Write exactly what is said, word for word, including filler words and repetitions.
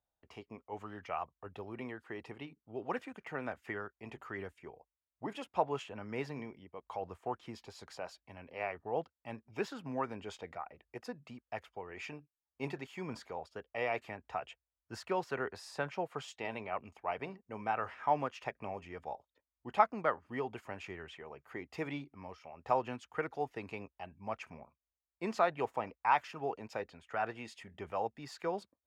taking over your job or diluting your creativity? Well, what if you could turn that fear into creative fuel? We've just published an amazing new ebook called The Four Keys to Success in an A I World, and this is more than just a guide. It's a deep exploration into the human skills that A I can't touch, the skills that are essential for standing out and thriving, no matter how much technology evolves. We're talking about real differentiators here, like creativity, emotional intelligence, critical thinking, and much more. Inside, you'll find actionable insights and strategies to develop these skills,